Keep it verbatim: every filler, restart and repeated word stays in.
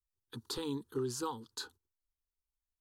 Obtain a result.